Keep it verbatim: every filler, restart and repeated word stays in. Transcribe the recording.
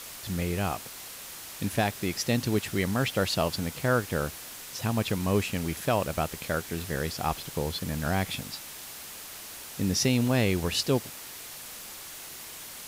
is made up. In fact, the extent to which we immersed ourselves in the character is how much emotion we felt about the character's various obstacles and interactions. In the same way, we're still